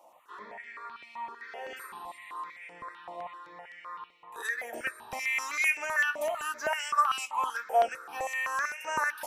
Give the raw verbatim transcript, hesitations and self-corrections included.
तेरी मिट्टी में भूल जावा गुल बन के